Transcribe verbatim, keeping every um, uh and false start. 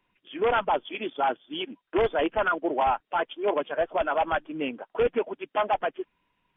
zvinoramba zviri zvazviri, ndo zvaitsanangurwa pachinyorwa chakaiswa navamati Nenga, kwete kuti panga pachi